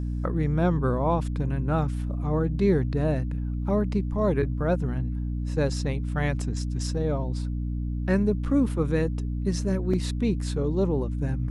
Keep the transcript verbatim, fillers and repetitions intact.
but remember often enough our dear dead, our departed brethren, says Saint Francis de Sales, and the proof of it is that we speak so little of them.